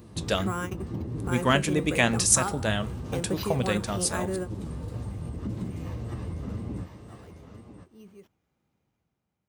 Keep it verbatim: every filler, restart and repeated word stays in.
done, trying, we gradually began to settle up, down and, and to accommodate ourselves.